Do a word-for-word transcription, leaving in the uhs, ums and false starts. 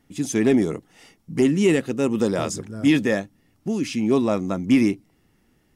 için söylemiyorum. Belli yere kadar bu da lazım. Tabii, bir de bu işin yollarından biri